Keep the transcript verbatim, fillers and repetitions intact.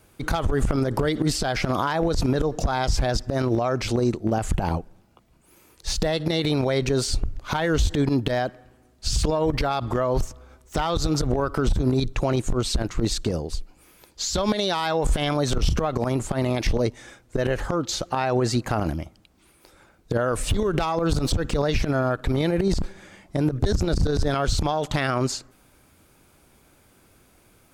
recovery from the Great Recession, Iowa's middle class has been largely left out. Stagnating wages, higher student debt, slow job growth, thousands of workers who need twenty-first century skills. So many Iowa families are struggling financially that it hurts Iowa's economy. There are fewer dollars in circulation in our communities, and the businesses in our small towns